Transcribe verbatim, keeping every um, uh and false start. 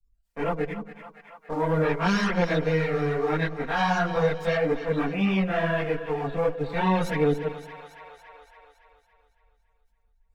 Pero, pero, como con la imagen de van entrenando, ¿cachai? Después la mina, que es como toda preciosa, que no sé,